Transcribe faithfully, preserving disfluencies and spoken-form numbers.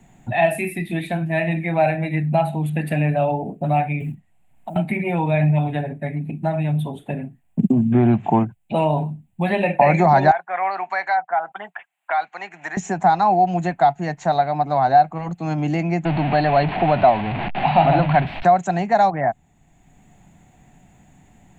ऐसी सिचुएशन है जिनके बारे में जितना सोचते चले जाओ उतना ही अंत ही नहीं होगा इनका। मुझे लगता है कि कितना भी हम सोचते रहे बिल्कुल। तो मुझे लगता है और कि जो वो हजार करोड़ रुपए का काल्पनिक काल्पनिक दृश्य था ना, वो मुझे काफी अच्छा लगा। मतलब हजार करोड़ तुम्हें मिलेंगे तो तुम पहले वाइफ को बताओगे, मतलब खर्चा वर्चा नहीं कराओगे यार।